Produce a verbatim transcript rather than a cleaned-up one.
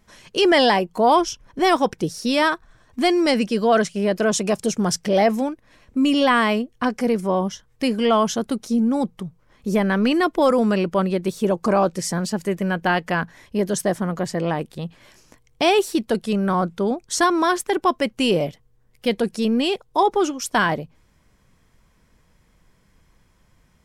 Είμαι λαϊκός, δεν έχω πτυχία, δεν είμαι δικηγόρος και γιατρός και αυτούς που μας κλέβουν. Μιλάει ακριβώς τη γλώσσα του κοινού του. Για να μην απορούμε λοιπόν γιατί χειροκρότησαν σε αυτή την ατάκα για τον Στέφανο Κασελάκη, έχει το κοινό του σαν master puppeteer και το κινεί όπως γουστάρει.